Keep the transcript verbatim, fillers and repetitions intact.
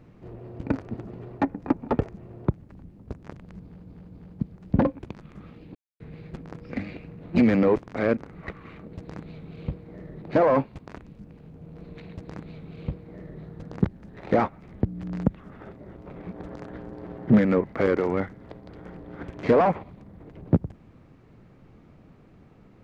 Give me a notepad. Hello. Yeah. Give me a notepad over there. Hello?